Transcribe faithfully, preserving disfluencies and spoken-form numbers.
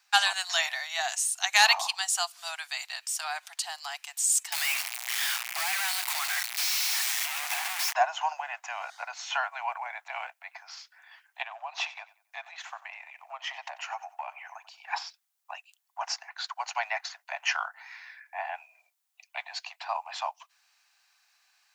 Rather than later, yes. I gotta keep myself motivated, so I pretend like it's coming right around the corner. That is, that is one way to do it. That is certainly one way to do it, because, you know, once you get, at least for me, you know, once you hit that travel bug, you're like, yes, like, what's next? What's my next adventure? And I just keep telling myself,